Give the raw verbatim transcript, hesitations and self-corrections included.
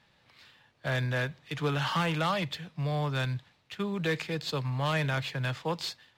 And uh, it will highlight more than two decades of mine action efforts